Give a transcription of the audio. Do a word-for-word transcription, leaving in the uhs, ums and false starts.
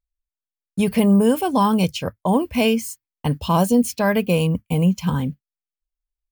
You can move along at your own pace and pause and start again anytime.